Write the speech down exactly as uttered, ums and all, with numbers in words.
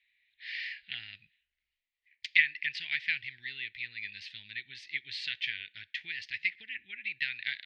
Um, and and so I found him really appealing in this film, and it was it was such a, a twist. I think what did what had he done? I,